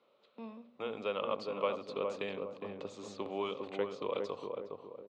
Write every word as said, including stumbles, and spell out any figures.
mhm. ne, in seiner Art und Weise zu erzählen. Und das ist sowohl auf Tracks so als auch